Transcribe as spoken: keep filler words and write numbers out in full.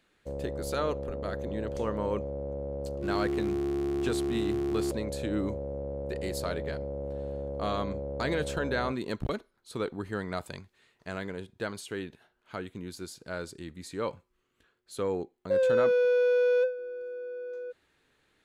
take this out, put it back in unipolar mode. Now I can just be listening to the A side again. Um, I'm going to turn down the input so that we're hearing nothing. And I'm going to demonstrate how you can use this as a V C O. So I'm going to turn up.